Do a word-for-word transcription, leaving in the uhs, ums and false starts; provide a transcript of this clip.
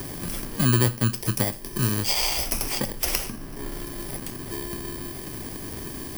and the weapon to pick up is six.